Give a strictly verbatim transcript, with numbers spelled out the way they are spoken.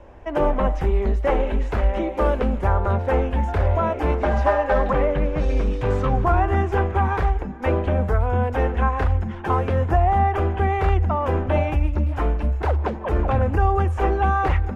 And all my tears, they keep running down my face. Why did you turn away? So why does your pride make you run and hide? Are you there to grade on me? But I know it's a lie.